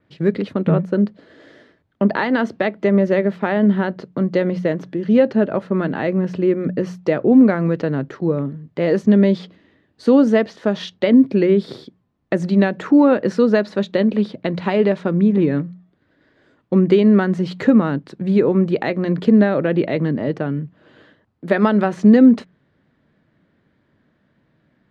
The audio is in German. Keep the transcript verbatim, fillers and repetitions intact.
wirklich von dort mhm. sind. Und ein Aspekt, der mir sehr gefallen hat und der mich sehr inspiriert hat, auch für mein eigenes Leben, ist der Umgang mit der Natur. Der ist nämlich so selbstverständlich, also die Natur ist so selbstverständlich ein Teil der Familie, um den man sich kümmert, wie um die eigenen Kinder oder die eigenen Eltern. Wenn man was nimmt,